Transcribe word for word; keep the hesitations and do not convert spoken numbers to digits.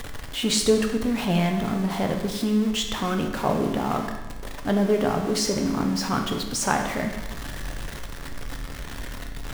She stood with her hand on the head of a huge, tawny collie dog. Another dog was sitting on his haunches beside her.